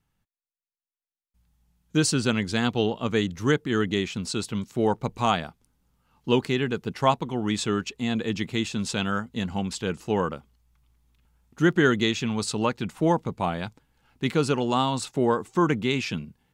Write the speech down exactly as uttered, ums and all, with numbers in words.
This is an example of a drip irrigation system for papaya, located at the Tropical Research and Education Center in Homestead, Florida. Drip irrigation was selected for papaya because it allows for fertigation